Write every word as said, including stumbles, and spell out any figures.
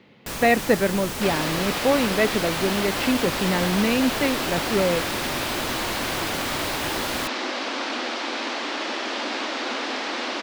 Perse per molti anni e poi invece dal duemilacinque finalmente la sue